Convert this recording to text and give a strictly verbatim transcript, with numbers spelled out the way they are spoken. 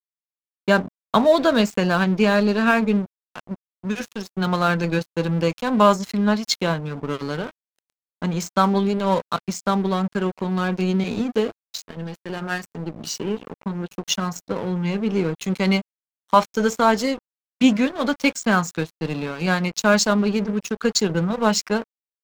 Ya, ama o da mesela, hani, diğerleri her gün bir sürü sinemalarda gösterimdeyken bazı filmler hiç gelmiyor buralara. Hani, İstanbul yine o a İstanbul, Ankara o konularda yine iyi de, işte, hani, mesela Mersin gibi bir şehir o konuda çok şanslı olmayabiliyor. Çünkü, hani, haftada sadece bir gün, o da tek seans gösteriliyor. Yani çarşamba yedi buçuğu kaçırdın mı başka